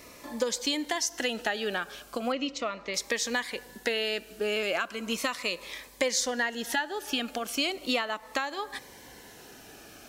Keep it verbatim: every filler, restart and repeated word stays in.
doscientas treinta y una. Como he dicho antes, personaje, pe, pe, aprendizaje personalizado cien por cien y adaptado